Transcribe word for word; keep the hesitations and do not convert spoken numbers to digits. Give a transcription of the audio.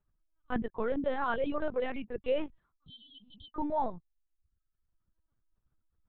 அந்த குழந்தை அலையோட விளையாடிட்டு இருக்கே இருக்குமோ?